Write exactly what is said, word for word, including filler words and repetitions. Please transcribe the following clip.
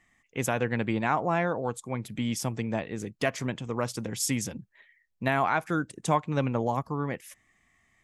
is either going to be an outlier or it's going to be something that is a detriment to the rest of their season. Now, after t- talking to them in the locker room, it